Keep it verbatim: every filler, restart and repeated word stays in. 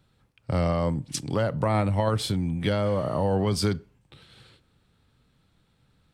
um, let Bryan Harsin go, or was it